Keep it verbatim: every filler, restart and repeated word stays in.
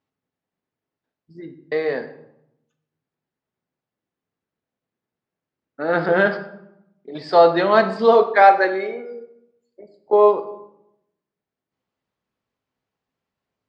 É. Aham. Ele só deu uma deslocada ali e ficou